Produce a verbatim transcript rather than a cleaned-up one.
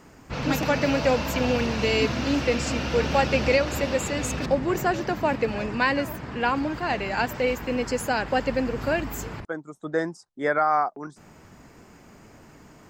Nu sunt foarte multe opțiuni de internship-uri, poate greu se găsesc. O bursă ajută foarte mult, mai ales la mâncare, asta este necesar, poate pentru cărți. Pentru studenți era un